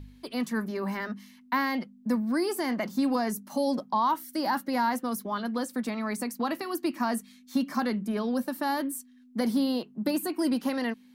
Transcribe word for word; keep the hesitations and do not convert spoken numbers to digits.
interview him. And the reason that he was pulled off the F B I's most wanted list for January sixth, what if it was because he cut a deal with the feds? That he basically became an